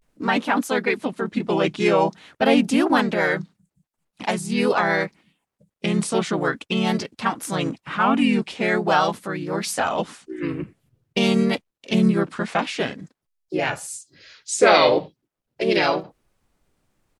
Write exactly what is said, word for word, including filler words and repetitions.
my counsel are grateful for people like you. But I do wonder, as you are in social work and counseling, how do you care well for yourself mm-hmm. in in your profession? Yes. So, you know,